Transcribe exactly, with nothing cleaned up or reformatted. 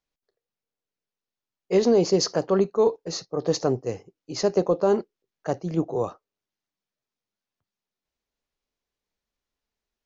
Ez naiz ez katoliko ez protestante, izatekotan katilukoa.